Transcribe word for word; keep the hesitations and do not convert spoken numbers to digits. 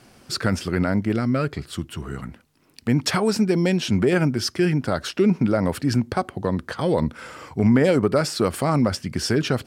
Bundeskanzlerin Angela Merkel zuzuhören. Wenn tausende Menschen während des Kirchentags stundenlang auf diesen Papphockern kauern, um mehr über das zu erfahren, was die Gesellschaft